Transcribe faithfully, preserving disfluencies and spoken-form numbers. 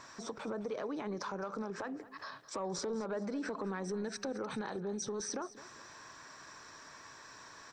الصبح بدري قوي، يعني اتحركنا الفجر فوصلنا بدري، فكنا عايزين نفطر. رحنا البان سويسرا